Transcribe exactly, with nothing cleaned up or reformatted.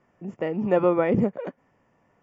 understand never mind